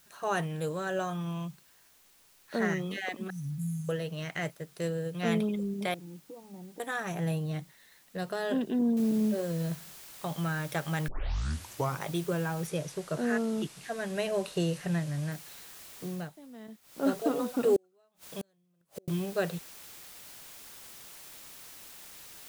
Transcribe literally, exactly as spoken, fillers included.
ผ่อนหรือว่าลองเอหางานใหม่อดูอะไรเงี้ยอาจจะเจอเงานที่ถูกใจออในช่วงนั้นก็ได้อะไรเงี้ยแล้วก็อืมอืเออมออกมาจากมันกว่าดีกว่าเราเสียสุขเอภาพจิตอถ้ามันไม่โอเคขนาดนั้นอ่ะแบบใช่ไหมเอเราก็ต้องอดูว่าเงินมันคุ้มกว่าที่